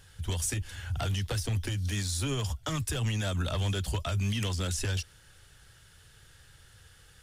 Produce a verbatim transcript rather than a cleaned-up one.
C a dû patienter des heures interminables avant d'être admis dans un C H